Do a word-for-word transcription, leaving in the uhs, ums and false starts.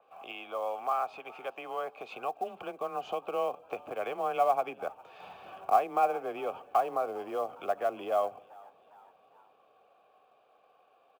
Y lo más significativo es que si no cumplen con nosotros, te esperaremos en la bajadita. Ay, Madre de Dios, ay, Madre de Dios, la que has liado.